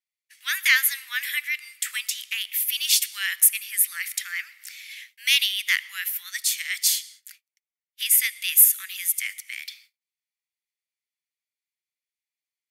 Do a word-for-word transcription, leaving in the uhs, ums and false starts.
one thousand one hundred twenty-eight finished works in his lifetime, many that were for the church. He said this on his deathbed: